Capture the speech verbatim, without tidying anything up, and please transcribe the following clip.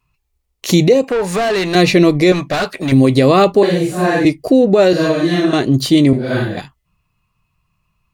Kidepo Valley National Game Park ni mojawapo ya hifadhi kubwa za wanyama nchini Uganda.